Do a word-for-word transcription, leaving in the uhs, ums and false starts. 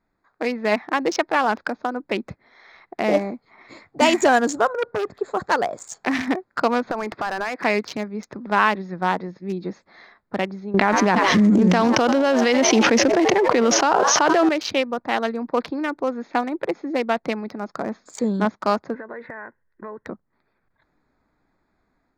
Pois é. Ah, deixa pra lá, fica só no peito. É. dez anos, vamos no peito que fortalece. Como eu sou muito paranoica, eu tinha visto vários e vários vídeos pra desengasgar. Então, todas as vezes, assim, foi super tranquilo. Só, só de eu mexer e botar ela ali um pouquinho na posição, nem precisei bater muito nas costas. Sim. Nas costas, ela já voltou.